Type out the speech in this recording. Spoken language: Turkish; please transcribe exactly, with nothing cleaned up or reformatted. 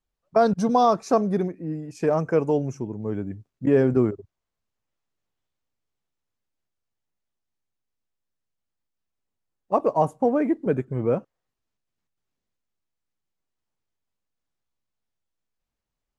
Ben cuma akşam girmi şey Ankara'da olmuş olurum, öyle diyeyim. Bir evde uyurum. Abi Aspava'ya gitmedik mi be?